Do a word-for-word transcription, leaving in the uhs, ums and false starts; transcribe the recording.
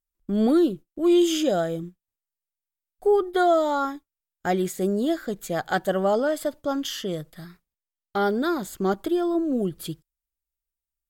Мы уезжаем. Куда? Алиса нехотя оторвалась от планшета. Она смотрела мультики.